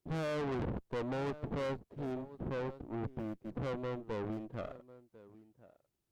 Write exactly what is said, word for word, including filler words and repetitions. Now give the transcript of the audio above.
Pair with the most first teams first will be determined the winner.